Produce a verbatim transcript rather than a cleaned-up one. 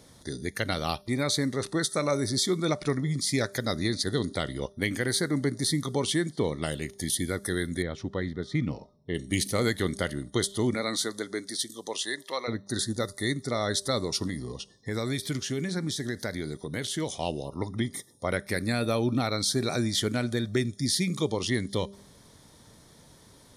de Canadá y nace en respuesta a la decisión de la provincia canadiense de Ontario de encarecer un veinticinco por ciento la electricidad que vende a su país vecino, en vista de que Ontario ha impuesto un arancel del veinticinco por ciento a la electricidad que entra a Estados Unidos. He dado instrucciones a mi secretario de Comercio, Howard Lutnick, para que añada un arancel adicional del veinticinco por ciento